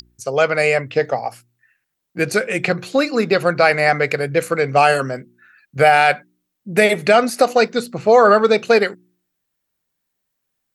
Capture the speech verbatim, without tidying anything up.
It's eleven a.m. kickoff. It's a, a completely different dynamic and a different environment that they've done stuff like this before. Remember, they played it